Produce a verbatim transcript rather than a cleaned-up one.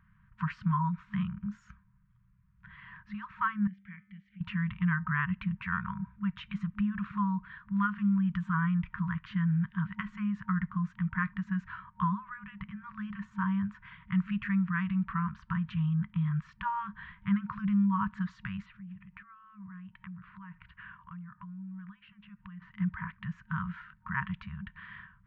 for small things. So you'll find this practice featured in our gratitude journal, which is a beautiful, lovingly designed collection of essays, articles, and practices, all rooted in the latest science and featuring writing prompts by Jane Ann Staw, and including lots of space for you to draw, write, and reflect on your own relationship with and practice of gratitude.